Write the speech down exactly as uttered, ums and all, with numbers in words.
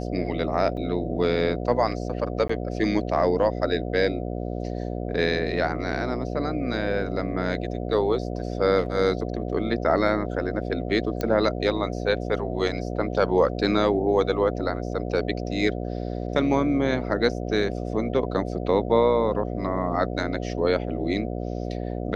للجسم وللعقل، وطبعًا السفر ده بيبقى فيه متعة وراحة للبال. آآ يعني أنا مثلًا آه، لمّا جيت اتجوّزت، فزوجتي بتقول لي: "تعالَ خلّينا في البيت." قُلت لها: "لأ، يالّا نسافر ونستمتع بوقتنا، وهو ده الوقت اللي هنستمتع بيه كتير." فالمهم حجزت في فندق كان في طابة، رُحنا قعدنا هناك شوية حلوين.